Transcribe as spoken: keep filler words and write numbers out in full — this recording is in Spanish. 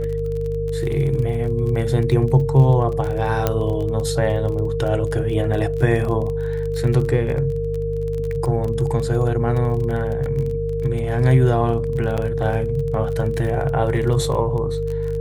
Sí, me, me sentía un poco apagado, no sé, no me gustaba lo que veía en el espejo. Siento que con tus consejos, hermano, me, ha- me han ayudado, la verdad, bastante a abrir los ojos,